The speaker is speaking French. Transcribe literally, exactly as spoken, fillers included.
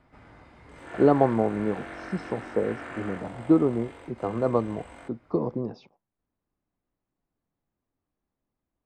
L'amendement numéro six cent seize de Madame Delaunay est un amendement de coordination.